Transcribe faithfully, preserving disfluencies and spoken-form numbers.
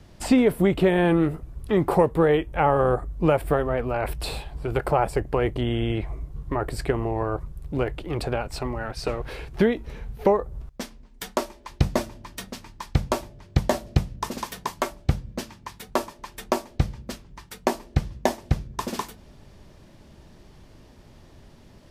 See if we can incorporate our left, right, right, left, the, the classic Blakey, Marcus Gilmore lick into that somewhere. So three, four.